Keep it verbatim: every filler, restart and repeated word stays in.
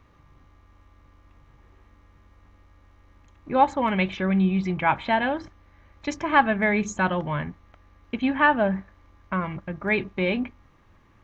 You also want to make sure when you're using drop shadows just to have a very subtle one. If you have a, um, a great big